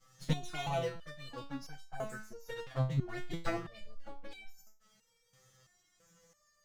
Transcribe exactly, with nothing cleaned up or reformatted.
Change how improving open source projects instead of helping market dominating companies.